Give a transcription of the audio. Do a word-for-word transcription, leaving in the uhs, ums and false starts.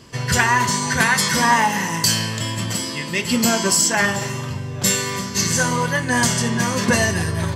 Cry, cry, cry, you make your mother sad. She's old enough to know better.